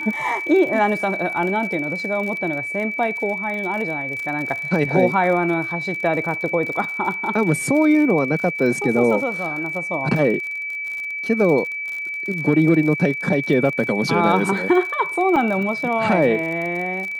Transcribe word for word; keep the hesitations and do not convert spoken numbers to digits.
いいあのさあのなんていうの私が思ったのが先輩後輩のあるじゃないですかなんか、はいはい、後輩はあの走ってあれ買ってこいとかあもうそういうのはなかったですけどそうそうそうそうなさそうはいけどゴリゴリの体育会系だったかもしれないですねそうなんだ面白い、はい、へ